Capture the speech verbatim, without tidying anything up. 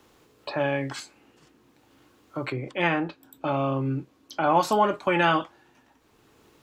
tags. Okay, and um, I also want to point out